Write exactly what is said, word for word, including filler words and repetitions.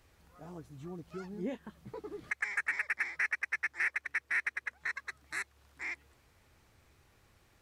Alex, did you want to kill him? Yeah.